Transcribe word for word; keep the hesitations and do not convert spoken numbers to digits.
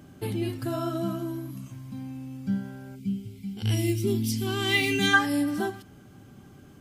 Where'd you go? I've looked high, I've looked